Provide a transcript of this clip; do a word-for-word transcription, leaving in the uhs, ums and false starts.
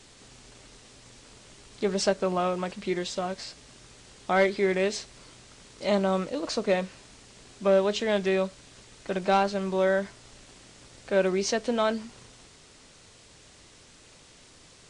Give it a sec to load. My computer sucks. Alright, here it is. And um, it looks okay. But what you're going to do, go to Gaussian blur, go to reset to none.